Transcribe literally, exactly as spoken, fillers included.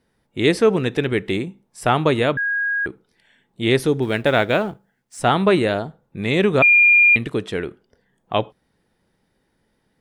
ఏసోబు నెత్తినబెట్టి సాంబయ్య ఏసోబు వెంటరాగా సాంబయ్య నేరుగా ఇంటికొచ్చాడు.